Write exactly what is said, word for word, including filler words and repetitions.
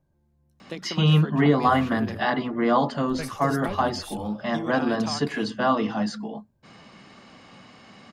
Team realignment, adding Rialto's Carter High School and Redlands Citrus Valley High School.